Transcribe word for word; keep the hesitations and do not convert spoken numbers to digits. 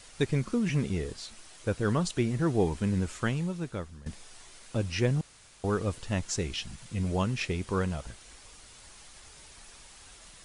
The conclusion is that there must be interwoven in the frame of the government a general power of taxation in one shape or another.